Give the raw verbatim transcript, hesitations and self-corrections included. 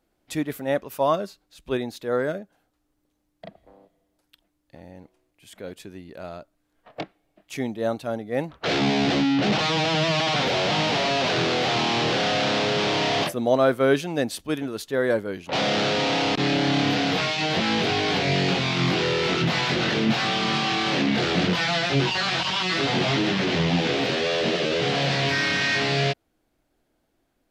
two different amplifiers, split in stereo. And just go to the uh, tune down tone again. It's the mono version, then split into the stereo version.